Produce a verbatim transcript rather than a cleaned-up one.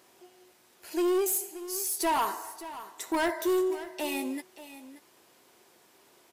Please stop twerking in